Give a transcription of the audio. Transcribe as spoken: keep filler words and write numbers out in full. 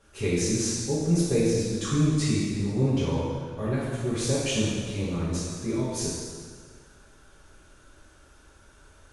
Cases, open spaces between the teeth in one jaw, are left for the reception of the canines of the opposite.